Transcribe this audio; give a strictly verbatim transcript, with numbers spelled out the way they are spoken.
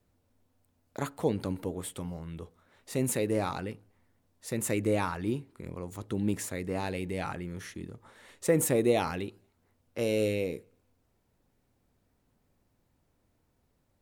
racconta un po' questo mondo, senza ideali, senza ideali, quindi avevo fatto un mix tra ideale e ideali, mi è uscito, senza ideali, e